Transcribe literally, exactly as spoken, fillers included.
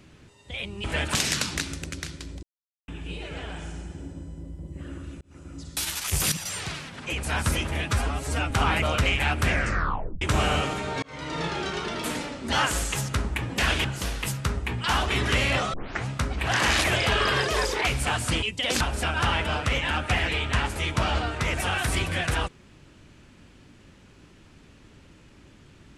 It's a secret of survival in a very world. Nuts, nuggets, are we real? It's a secret of survival in a very nasty world. It's a secret of